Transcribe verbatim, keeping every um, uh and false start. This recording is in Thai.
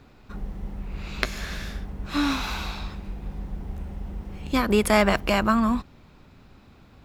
อยากดีใจแบบแกบ้างเนาะ